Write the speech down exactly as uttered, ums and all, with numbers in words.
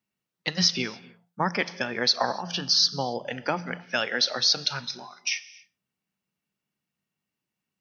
In this view, market failures are often small and government failures are sometimes large.